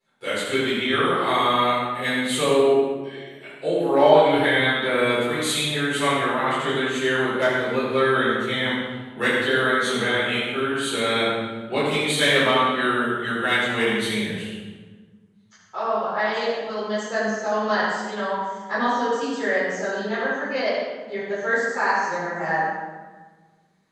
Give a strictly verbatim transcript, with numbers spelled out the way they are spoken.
That's good to hear. Uh, and so overall, you had uh, three seniors on your roster this year with Becca Littler and Cam Richter and Savannah Akers. Uh, what can you say about your, your graduating seniors? Oh, I will miss them so much. You know, I'm also a teacher, and so you never forget your the first class you ever had.